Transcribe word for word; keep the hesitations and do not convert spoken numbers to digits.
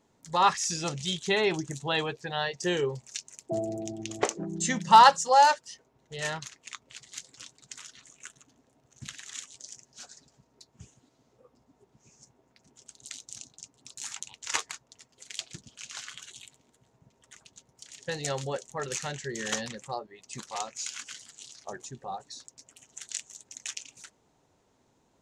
boxes of D K we can play with tonight, too. Two pots left? Yeah. Depending on what part of the country you're in, there'll probably be two pots, or two packs.